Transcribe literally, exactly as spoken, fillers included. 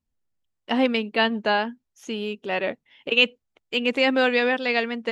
Ay, me encanta. Sí, claro. En, e- en este día me volví a ver legalmente